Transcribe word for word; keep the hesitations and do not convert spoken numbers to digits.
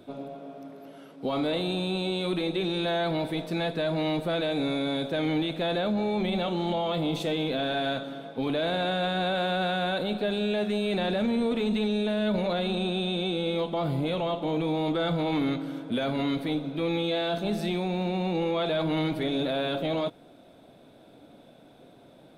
ومن يرد الله فتنته فلن تملك له من الله شيئا أولئك الذين لم يرد الله أن يطهر قلوبهم لهم في الدنيا خزي ولهم في الآخرة